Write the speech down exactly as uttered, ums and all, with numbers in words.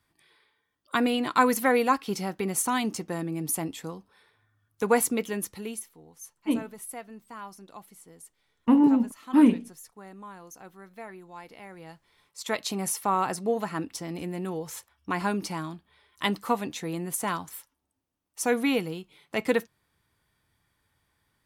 I mean, I was very lucky to have been assigned to Birmingham Central. The West Midlands Police Force has hey. over seven thousand officers and oh, covers hundreds hi. of square miles over a very wide area, stretching as far as Wolverhampton in the north, my hometown, and Coventry in the south. So really, they could have